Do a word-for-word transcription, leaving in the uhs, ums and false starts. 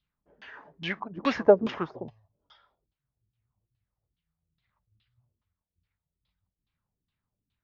Du coup, du coup, c'était un peu frustrant.